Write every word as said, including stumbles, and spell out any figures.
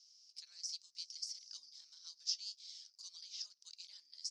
کە ڕازی بوو بێت لەسەر ئەو نامە هاوبەشەی کۆمەڵی حەوت بۆ ئێران